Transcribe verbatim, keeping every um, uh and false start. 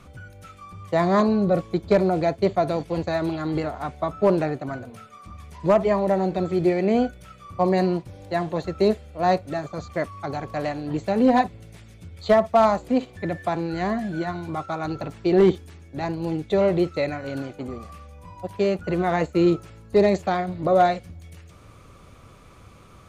Jangan berpikir negatif ataupun saya mengambil apapun dari teman-teman. Buat yang udah nonton video ini, komen yang positif, like dan subscribe agar kalian bisa lihat siapa sih kedepannya yang bakalan terpilih dan muncul di channel ini videonya. Oke, terima kasih. See you next time. Bye bye.